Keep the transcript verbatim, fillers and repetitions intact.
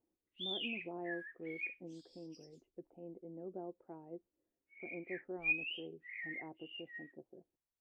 Martin Reil's group in Cambridge obtained a Nobel Prize for interferometry and aperture synthesis.